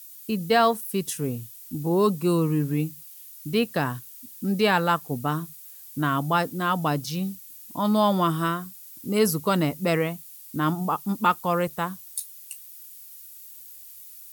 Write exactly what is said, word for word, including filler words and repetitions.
Eid al-Fitr bụ oge oriri dịka ndị Alakụba na-agbaji ọnụ ọnwa ha na-ezukọ n'ekpere na mkpakọrịta.